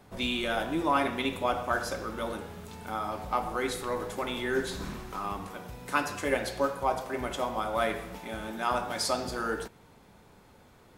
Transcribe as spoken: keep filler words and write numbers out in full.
The uh, new line of mini quad parts that we're building, uh, I've raced for over twenty years. Um, I've concentrated on sport quads pretty much all my life. You know, and now that my sons are